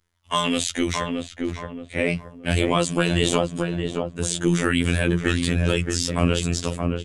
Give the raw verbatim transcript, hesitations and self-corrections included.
On a scooter, on a scooter, okay? Now he wasn't wearing this up, the scooter even had built-in lights on it and stuff on it.